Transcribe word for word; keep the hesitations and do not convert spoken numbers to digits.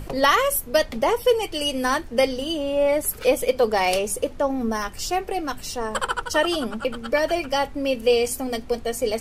Last but definitely not the least is ito guys, itong MAC. Syempre MAC siya. Charing. My brother got me this nung nagpunta sila